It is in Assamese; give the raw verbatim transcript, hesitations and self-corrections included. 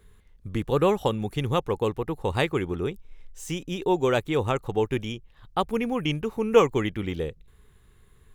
বিপদৰ সন্মুখীন হোৱা প্ৰকল্পটোক সহায় কৰিবলৈ চি ই অ' গৰাকী অহাৰ খবৰটো দি আপুনি মোৰ দিনটো সুন্দৰ কৰি তুলিলে।